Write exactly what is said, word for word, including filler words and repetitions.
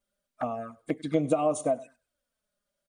Uh, Victor Gonzalez got